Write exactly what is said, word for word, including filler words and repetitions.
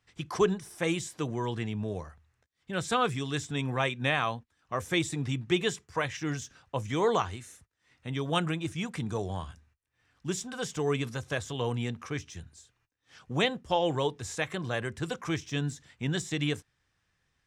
He couldn't face the world anymore. You know, some of you listening right now are facing the biggest pressures of your life, and you're wondering if you can go on. Listen to the story of the Thessalonian Christians. When Paul wrote the second letter to the Christians in the city of